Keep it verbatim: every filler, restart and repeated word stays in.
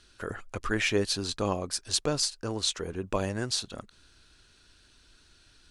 appreciates his dogs is best illustrated by an incident.